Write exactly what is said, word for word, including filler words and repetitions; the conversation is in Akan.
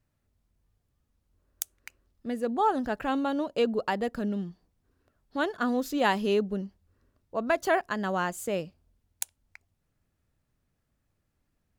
Medze bɔɔlo nkakramba no egu adaka no mu. Hɔn ahosu yɛ ahabun. Wɔbɛkyɛr anaa wɔasɛe.